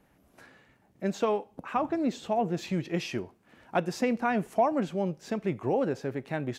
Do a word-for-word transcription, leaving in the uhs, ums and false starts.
And so how can we solve this huge issue? At the same time, farmers won't simply grow this if it can be